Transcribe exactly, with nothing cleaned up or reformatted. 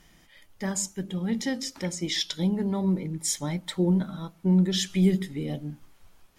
Das bedeutet, dass sie streng genommen in zwei Tonarten gespielt werden.